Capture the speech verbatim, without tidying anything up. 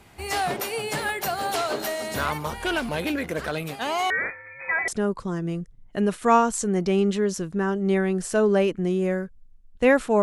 நான் மக்களை மகிழ்விக்கிற கலைஞர். Snow climbing and the frosts and the dangers of mountaineering so late in the year. Therefore